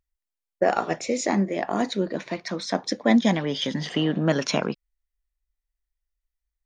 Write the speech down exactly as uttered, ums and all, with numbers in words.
The artist and their artwork affect how subsequent generations viewed military.